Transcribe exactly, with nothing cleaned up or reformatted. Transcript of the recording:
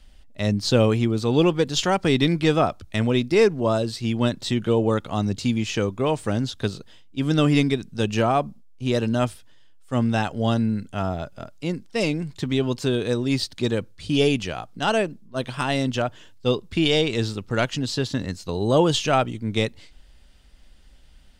And so he was a little bit distraught, but he didn't give up. And what he did was he went to go work on the T V show Girlfriends, because even though he didn't get the job, he had enough from that one uh, in thing to be able to at least get a P A job. Not a like a high-end job. The P A is the production assistant. It's the lowest job you can get.